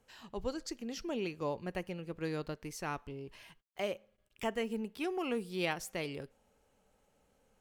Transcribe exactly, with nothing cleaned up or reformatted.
Οπότε ξεκινήσουμε λίγο με τα καινούργια προϊόντα της Apple. Ε, κατά γενική ομολογία, Στέλιο,